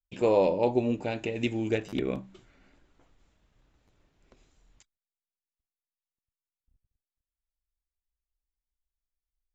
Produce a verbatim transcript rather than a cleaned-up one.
o comunque anche divulgativo.